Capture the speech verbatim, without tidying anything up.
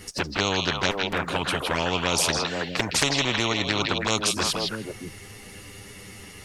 to build a better culture for all of us, is continue to do what you do with the books. This